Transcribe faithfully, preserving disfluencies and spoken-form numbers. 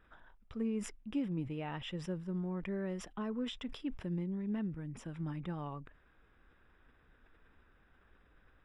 Please give me the ashes of the mortar, as I wish to keep them in remembrance of my dog."